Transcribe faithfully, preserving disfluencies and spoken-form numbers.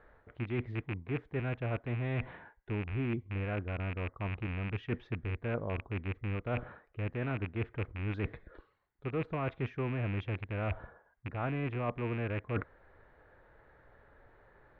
कीजिए। किसी को गिफ्ट देना चाहते हैं तो भी मेरा गाना डॉट कॉम की मेंबरशिप से बेहतर और कोई गिफ्ट नहीं होता। कहते हैं ना, द गिफ्ट ऑफ म्यूज़िक। तो दोस्तों, आज के शो में हमेशा की तरह गाने जो आप लोगों ने रिकॉर्ड